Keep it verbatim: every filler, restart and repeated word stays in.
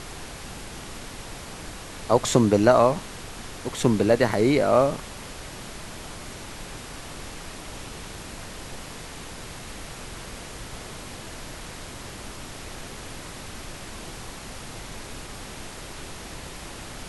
اقسم بالله اه. اقسم بالله دي حقيقة اه.